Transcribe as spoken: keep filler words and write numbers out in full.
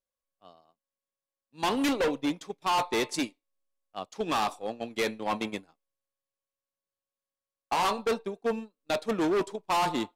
啊，忙一路顶突怕得子啊，突牙河我见诺明啊，昂贝杜kum那突鲁突怕去